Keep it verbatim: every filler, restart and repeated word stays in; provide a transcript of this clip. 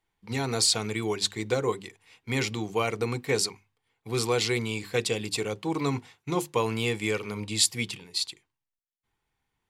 дня на Сан-Риольской дороге, между Вардом и Кезом, в изложении хотя литературном, но вполне верном действительности.